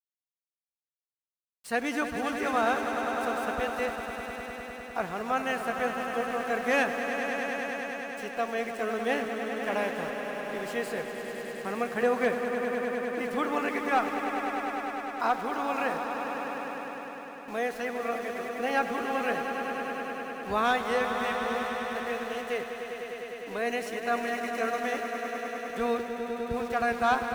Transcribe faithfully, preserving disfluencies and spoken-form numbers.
सभी जो फूल थे वह सब सफेद थे और हनुमान ने सफेद तोड़ तोड़ करके सीता मैया के चरणों में चढ़ाया था। ये विशेष है। हनुमान खड़े हो गए, नहीं झूठ बोल रहे क्या आप? झूठ बोल रहे, मैं सही बोल रहा हूँ। नहीं आप झूठ बोल रहे, वहाँ एक भी फूल सफेद नहीं थे। मैंने सीता मैया के चरणों में जो फूल चढ़ाया था